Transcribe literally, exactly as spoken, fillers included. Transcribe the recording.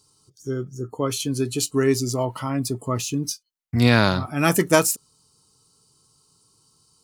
the, the questions. It just raises all kinds of questions. Yeah. Uh, and I think that's